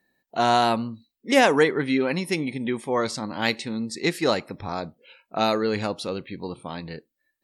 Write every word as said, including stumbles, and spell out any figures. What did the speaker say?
Um, yeah, rate, review, anything you can do for us on iTunes if you like the pod uh, really helps other people to find it.